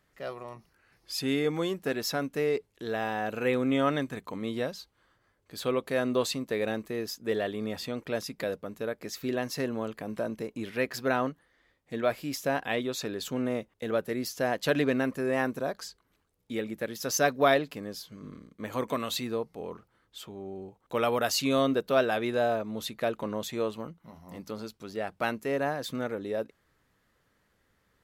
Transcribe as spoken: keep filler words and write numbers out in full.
cabrón. Sí, muy interesante la reunión, entre comillas, que solo quedan dos integrantes de la alineación clásica de Pantera, que es Phil Anselmo, el cantante, y Rex Brown, el bajista. A ellos se les une el baterista Charlie Benante de Anthrax y el guitarrista Zakk Wylde, quien es mejor conocido por su colaboración de toda la vida musical con Ozzy Osbourne. Uh-huh. Entonces, pues ya, Pantera es una realidad.